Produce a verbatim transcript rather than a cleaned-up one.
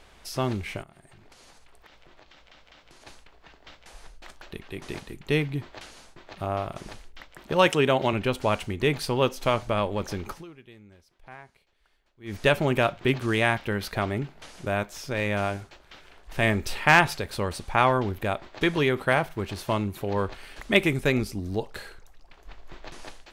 Sunshine. Dig, dig, dig, dig, dig. Uh, you likely don't want to just watch me dig, so let's talk about what's included in this pack. We've definitely got big reactors coming. That's a uh, fantastic source of power. We've got Bibliocraft, which is fun for making things look